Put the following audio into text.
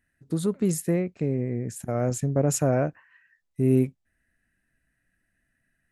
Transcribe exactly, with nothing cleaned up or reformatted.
Tú supiste que estabas embarazada. eh,